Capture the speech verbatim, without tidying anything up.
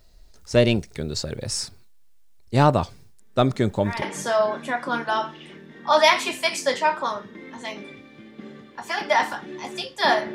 Så jeg ringte kundeservice. Ja da, de kunne komme til. Alright, so truck cloned up. Oh, they actually fixed the truck clone, I think. I feel like that, I think the